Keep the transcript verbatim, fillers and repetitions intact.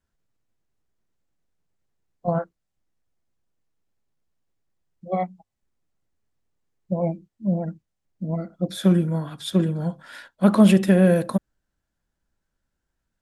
Ouais, ouais, ouais, ouais, ouais, absolument, absolument. Moi, quand j'étais, quand